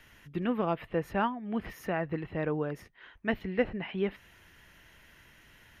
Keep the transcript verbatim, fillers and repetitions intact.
ddnub ɣef tasa, mmut sseɛd l tarwa-s, ma tella tneḥya